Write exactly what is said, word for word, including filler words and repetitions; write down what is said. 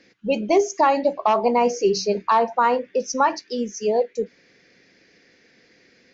With this kind of organization, I find it's much easier to